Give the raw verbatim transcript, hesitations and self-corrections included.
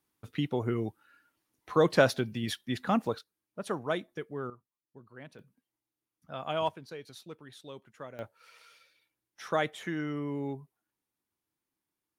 of people who protested these these conflicts. That's a right that we're we're granted. Uh, I often say it's a slippery slope to try to try to